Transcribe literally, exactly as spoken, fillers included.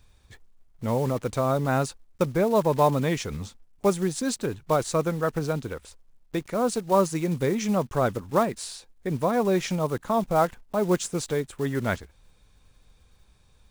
known at the time as the Bill of Abominations, was resisted by Southern representatives because it was the invasion of private rights in violation of the compact by which the states were united.